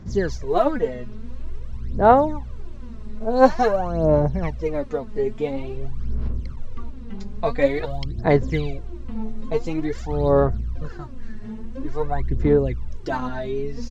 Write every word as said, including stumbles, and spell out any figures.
Just loaded? No? Uh, I think I broke the game. Okay, um, I think, I think before, before my computer like dies,